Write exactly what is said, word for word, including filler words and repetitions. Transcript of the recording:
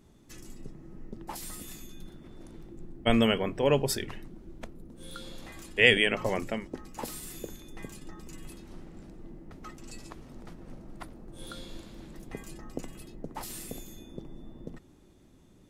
Dándome con todo lo posible. Eh, bien, ojo fantasma.